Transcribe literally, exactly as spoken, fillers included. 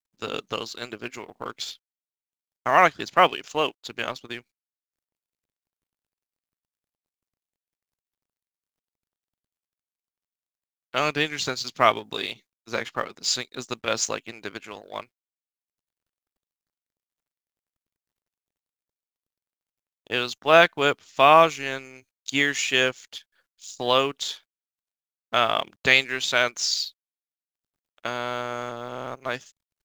the those individual quirks. Ironically, it's probably a float, to be honest with you. No, Danger Sense is probably is actually probably the sync is the best like individual one. It was Black Whip, Fajin, Gear Shift, Float, um, Danger Sense, uh, I